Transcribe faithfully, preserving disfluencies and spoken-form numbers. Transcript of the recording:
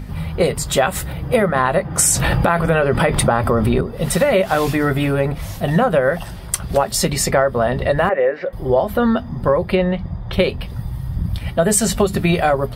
It's Jeff, Airmatics, back with another pipe tobacco review, and today I will be reviewing another Watch City cigar blend, and that is Waltham Broken Cake. Now this is supposed to be a